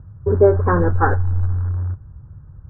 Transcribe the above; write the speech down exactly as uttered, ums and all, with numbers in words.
their counterparts.